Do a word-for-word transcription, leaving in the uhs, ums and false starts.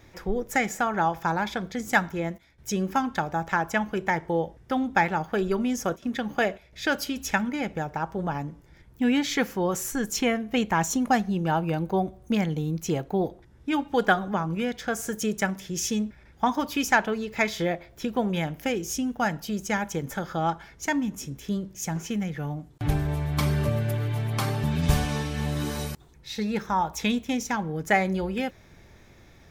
图再骚扰法拉盛真相点，警方找到他将会逮捕。东百老汇游民所听证会，社区强烈表达不满。纽约市府四千未打新冠疫苗员工面临解雇，优步等网约车司机将提薪。皇后区下周一开始提供免费新冠居家检测盒，下面请听详细内容。十一号前一天下午，在纽约